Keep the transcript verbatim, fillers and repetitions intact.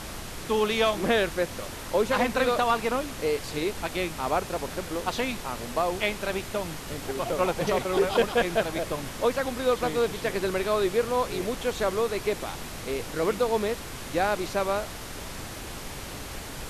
Tú, Leon. Perfecto. Hoy se ¿Has entrevistado a alguien hoy? Eh, sí. ¿A quién? A Bartra, por ejemplo. ¿Ah, sí? A Gumbau. Entrevistón. Entrevistón. No lo he escuchado, pero un entrevistón. Hoy se ha cumplido el plazo sí, de fichajes sí. del mercado de invierno y mucho se habló de Kepa. Eh, Roberto Gómez ya avisaba